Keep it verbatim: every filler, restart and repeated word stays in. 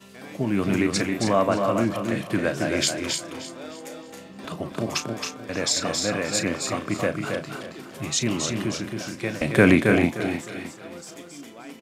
Kuljun ylitse kulaa vaikka lyhtehtyvä istuu. Mutta kun puks puks edessä on veren silkkaan pitemmät, niin silloin kysytään, kenen köli köli.